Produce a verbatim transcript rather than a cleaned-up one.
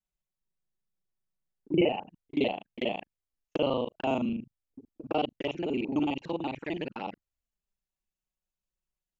Yeah, yeah, yeah. So, um, but definitely when I told my friend about